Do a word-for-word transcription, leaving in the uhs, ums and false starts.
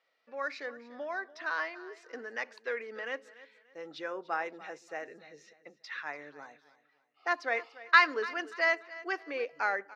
abortion more times in the next thirty minutes than Joe Biden has said in his entire life. That's right. I'm Liz Winstead. With me are